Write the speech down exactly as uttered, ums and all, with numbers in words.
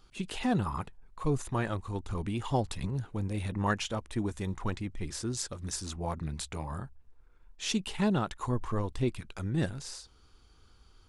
She cannot, quoth my uncle Toby, halting, when they had marched up to within twenty paces of Missus Wadman's door, she cannot, corporal, take it amiss.